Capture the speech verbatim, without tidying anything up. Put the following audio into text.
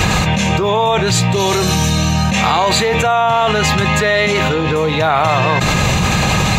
door de storm, al zit alles me tegen door jou.